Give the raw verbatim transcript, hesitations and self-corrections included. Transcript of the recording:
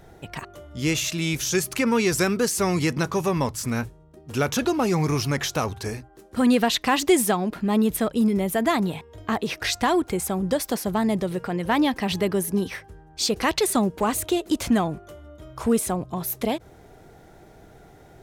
Jeśli wszystkie moje zęby są jednakowo mocne, dlaczego mają różne kształty? Ponieważ każdy ząb ma nieco inne zadanie, a ich kształty są dostosowane do wykonywania każdego z nich. Siekacze są płaskie i tną. Kły są ostre,